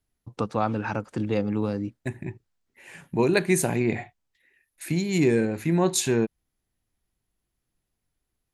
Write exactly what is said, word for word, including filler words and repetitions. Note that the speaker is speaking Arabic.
اتنطط واعمل الحركات اللي بيعملوها دي. بقول لك ايه صحيح، في في ماتش